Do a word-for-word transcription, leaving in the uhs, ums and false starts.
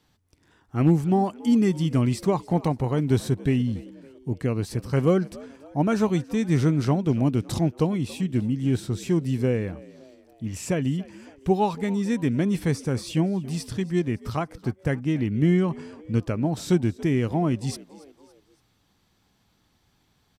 Un mouvement inédit dans l'histoire contemporaine de ce pays. Au cœur de cette révolte, en majorité des jeunes gens de moins de trente ans issus de milieux sociaux divers. Ils s'allient pour organiser des manifestations, distribuer des tracts, taguer les murs, notamment ceux de Téhéran et disperser.